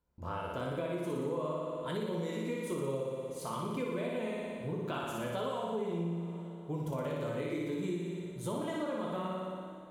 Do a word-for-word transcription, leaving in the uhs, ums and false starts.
भारतांत गाडी चलोवप आनी अमेरिकेंत चलोवप सामकें वेगळें म्हूण कांचवेतालों हांव पयलीं. पूण थोडे धडे घेतकीर जमलें मरे म्हाका.